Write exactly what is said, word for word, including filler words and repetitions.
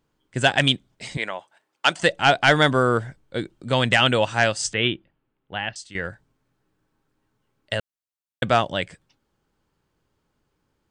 Because, I, I mean, you know, I'm th- I, I remember going down to Ohio State last year and about, like,